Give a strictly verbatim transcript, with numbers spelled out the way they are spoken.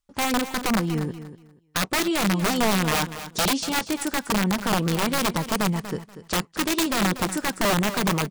体のことも言う。アポリアのワイヤーはギリシア哲学の中を見られるだけでなく、ジャック・デリダの哲学の中でも